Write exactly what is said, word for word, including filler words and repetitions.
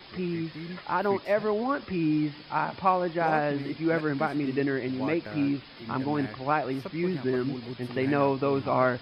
peas. I don't ever want peas. I apologize if you ever invite me to dinner and you make peas. I'm going to politely refuse them and say, no, those are